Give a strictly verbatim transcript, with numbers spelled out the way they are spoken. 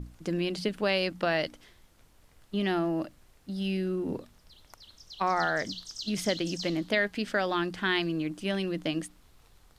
diminutive way, but, you know, you are, you said that you've been in therapy for a long time and you're dealing with things.